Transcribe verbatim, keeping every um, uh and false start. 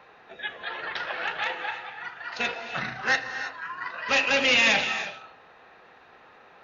Let, let, let me ask